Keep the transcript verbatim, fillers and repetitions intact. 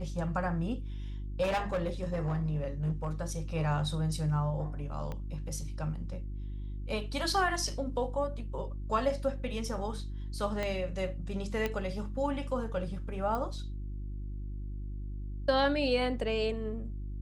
elegían para mí eran colegios de buen nivel, no importa si es que era subvencionado o privado específicamente. Eh, quiero saber así un poco, tipo, ¿cuál es tu experiencia? ¿Vos sos de, de, viniste de colegios públicos, de colegios privados? Toda mi vida entré en